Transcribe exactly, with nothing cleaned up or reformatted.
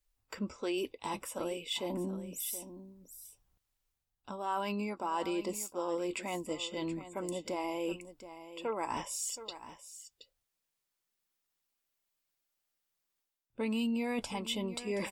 complete exhalations, exhalations. Allowing your body allowing to your slowly body transition, slowly transition from the day, from the day to, rest. to rest. Bringing your attention Bringing to your, your